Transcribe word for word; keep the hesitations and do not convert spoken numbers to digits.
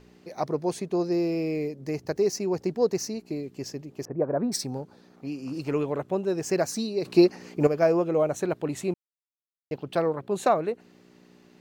A propósito de, de esta tesis o esta hipótesis, que, que, ser, que sería gravísimo, y, y que lo que corresponde de ser así es que, y no me cabe duda que lo van a hacer las policías y escuchar a los responsables,